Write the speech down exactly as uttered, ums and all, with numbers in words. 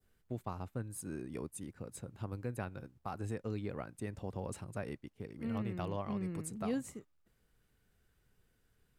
不法分子有机可乘，他们更加能把这些恶意的软件偷偷的藏在 A P K 里面，嗯、然后你download，然后你不知道。嗯、尤其